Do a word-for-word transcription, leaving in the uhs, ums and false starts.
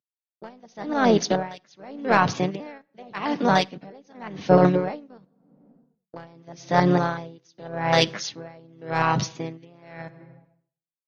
When the sunlight strikes raindrops in the air, they act like a policeman from a rainbow. When the sunlight strikes raindrops in the air.